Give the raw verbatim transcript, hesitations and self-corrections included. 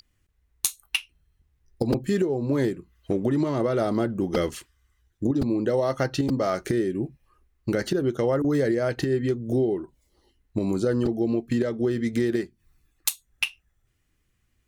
Omupiira omweru ogulimu amabala amaddugavu guli munda w'akatimba akeeru nga kirabika waliwo yali ateebye ggoolo mu muzannyo gw'omupiira gw'ebigere.